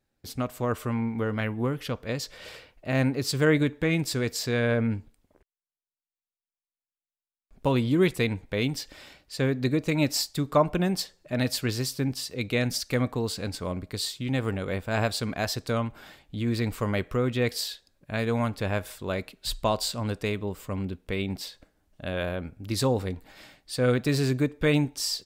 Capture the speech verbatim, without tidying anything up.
It's not far from where my workshop is, and it's a very good paint. So it's um, polyurethane paint. So the good thing, it's two component and it's resistant against chemicals and so on, because you never know. If I have some acetone using for my projects, I don't want to have like spots on the table from the paint um, dissolving. So this is a good paint